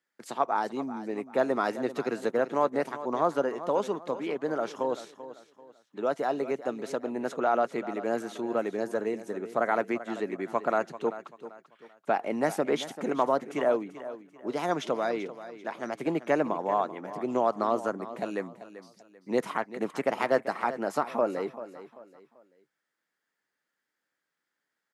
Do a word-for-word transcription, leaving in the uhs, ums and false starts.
صحاب قاعدين بنتكلم عايزين نفتكر الذكريات ونقعد نضحك ونهزر. التواصل الطبيعي بين الاشخاص دلوقتي قل جدا بسبب ان الناس كلها على واتساب، اللي بينزل صوره، اللي بينزل ريلز، اللي بيتفرج على فيديوز، اللي بيفكر على تيك توك. فالناس ما بقتش تتكلم مع بعض كتير قوي، ودي حاجه مش طبيعيه. لا احنا محتاجين نتكلم مع بعض، يعني محتاجين نقعد نهزر، نتكلم، نضحك، نفتكر حاجه تضحكنا، صح ولا ايه؟